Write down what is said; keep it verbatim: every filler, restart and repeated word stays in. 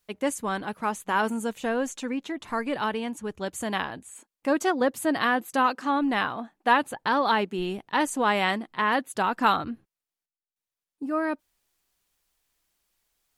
like this one across thousands of shows to reach your target audience with Libsyn Ads. Go to libsyn ads dot com now. That's L I B S Y N ads dot com. You're a